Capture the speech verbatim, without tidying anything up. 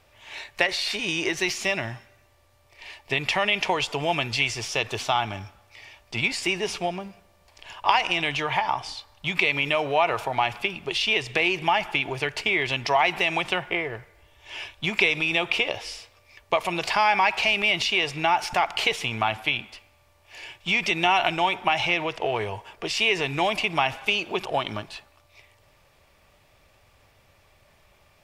that she is a sinner. Then turning towards the woman, Jesus said to Simon, do you see this woman? I entered your house. You gave me no water for my feet, but she has bathed my feet with her tears and dried them with her hair. You gave me no kiss, but from the time I came in, she has not stopped kissing my feet. You did not anoint my head with oil, but she has anointed my feet with ointment.